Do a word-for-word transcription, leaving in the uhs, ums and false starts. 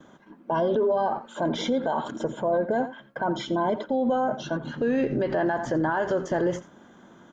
Baldur von Schirach zufolge kam Schneidhuber schon früh mit der nationalsozialistischen